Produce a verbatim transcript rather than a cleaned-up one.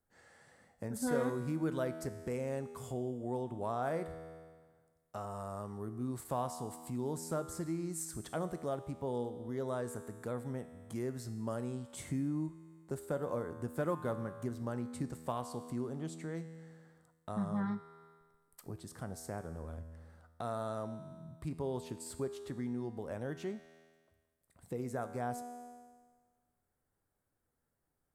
And mm-hmm. so he would like to ban coal worldwide, um, remove fossil fuel subsidies, which I don't think a lot of people realize that the government gives money to the federal, or the federal government gives money to the fossil fuel industry, um, mm-hmm. which is kind of sad in a way. Um, people should switch to renewable energy, phase out gas.